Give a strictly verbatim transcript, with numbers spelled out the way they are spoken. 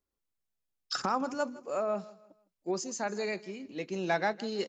हाँ मतलब अ, कोशिश हर जगह की, लेकिन लगा कि